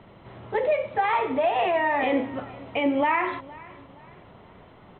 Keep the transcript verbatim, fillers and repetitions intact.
Look inside there. And and last